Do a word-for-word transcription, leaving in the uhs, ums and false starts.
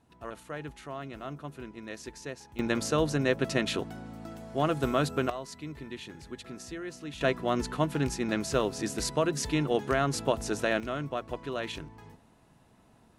are afraid of trying and unconfident in their success, in themselves and their potential. One of the most banal skin conditions which can seriously shake one's confidence in themselves is the spotted skin, or brown spots as they are known by population.